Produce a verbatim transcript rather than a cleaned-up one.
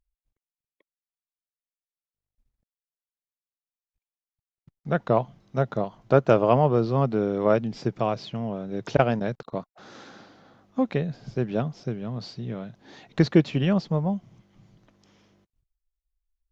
D'accord, d'accord. Toi, tu as vraiment besoin de, ouais, d'une séparation euh, de claire et nette, quoi. Ok, c'est bien, c'est bien aussi, ouais. Qu'est-ce que tu lis en ce moment?